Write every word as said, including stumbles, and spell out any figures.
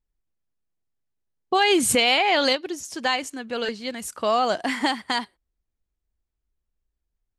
Pois é, eu lembro de estudar isso na biologia na escola.